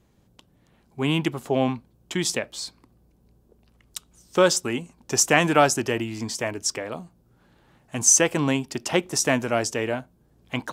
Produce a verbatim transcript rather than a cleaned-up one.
we need to perform two steps. Firstly, to standardize the data using standard scalar, and secondly, to take the standardized data and